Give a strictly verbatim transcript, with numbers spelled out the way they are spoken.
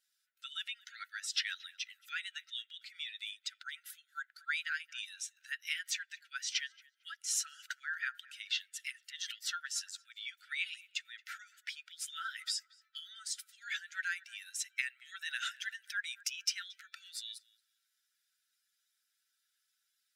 The Living Progress Challenge invited the global community to bring forward great ideas that answered the question, what software applications and digital services would you create to improve people's lives? Almost four hundred ideas and more than one hundred thirty detailed proposals